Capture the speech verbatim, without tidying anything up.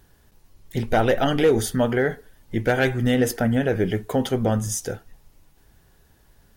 Il parlait anglais au smuggler et baragouinait l'espagnol avec le contrebandista.